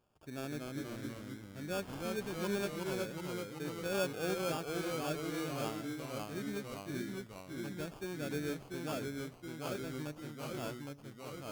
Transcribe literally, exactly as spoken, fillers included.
Dynamic and that is a woman of woman of woman of the third old doctor and that's the that is